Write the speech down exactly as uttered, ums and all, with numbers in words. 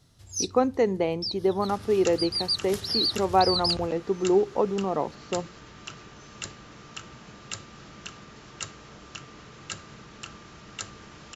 I contendenti devono aprire dei cassetti, trovare un amuleto blu od uno rosso.